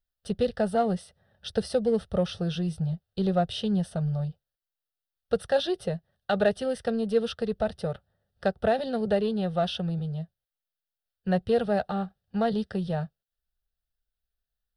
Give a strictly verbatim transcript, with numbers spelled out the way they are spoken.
Теперь казалось, что все было в прошлой жизни или вообще не со мной. «Подскажите», — обратилась ко мне девушка-репортер, «как правильно ударение в вашем имени?» «На первое «а», Малика я».